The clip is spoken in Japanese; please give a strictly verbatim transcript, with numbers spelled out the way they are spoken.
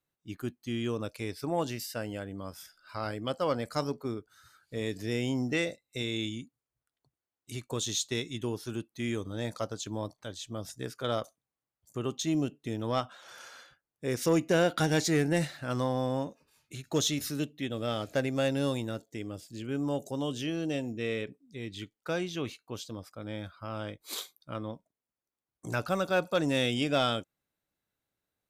行くっていうようなケースも実際にあります。はい。またはね、家族、えー、全員で、えー、引っ越しして移動するっていうようなね、形もあったりします。ですから、プロチームっていうのは、えー、そういった形でね、あのー、引っ越しするっていうのが当たり前のようになっています。自分もこのじゅうねんで、えー、じゅっかい以上引っ越してますかね。はい。あの、なかなかやっぱりね、家が